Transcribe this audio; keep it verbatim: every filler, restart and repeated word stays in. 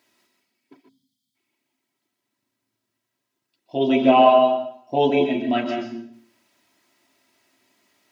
Holy God, holy and mighty,